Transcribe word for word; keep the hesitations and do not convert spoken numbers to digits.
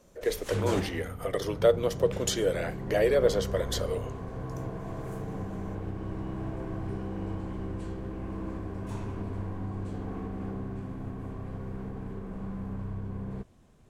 Aquesta tecnologia, el resultat no es pot considerar gaire desesperançador.